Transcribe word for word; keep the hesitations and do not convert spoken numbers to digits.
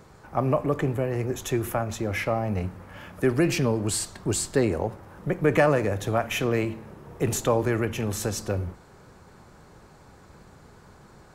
I'm not looking for anything that's too fancy or shiny. The original was, was steel. Mick McGallagher to actually install the original system.